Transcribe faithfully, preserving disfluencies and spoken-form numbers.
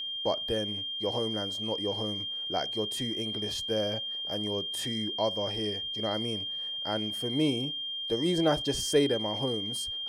but then your homeland's not your home. Like, you're too English there and you're too other here. Do you know what I mean? And for me, the reason I just say they're my homes,